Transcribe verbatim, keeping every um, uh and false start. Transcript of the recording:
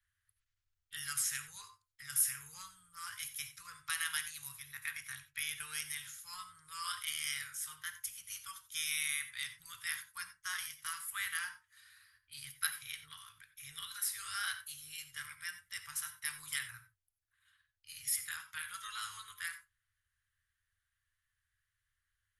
Lo, segu- lo segundo es que estuve en Paramaribo, que es la capital, pero en el fondo eh, son tan chiquititos que eh, tú no te das cuenta y estás afuera y estás en, en otra ciudad y de repente pasaste a Guyana. Y si te vas para el otro lado no te das